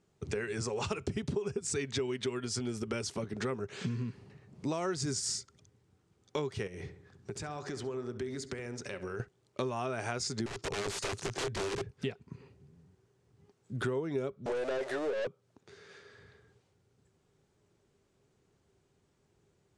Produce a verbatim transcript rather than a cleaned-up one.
there is a lot of people that say Joey Jordison is the best fucking drummer. Mm-hmm. Lars is okay. Metallica is one of the biggest bands ever. A lot of that has to do with the old stuff that they did. Yeah. Growing up, when I grew up,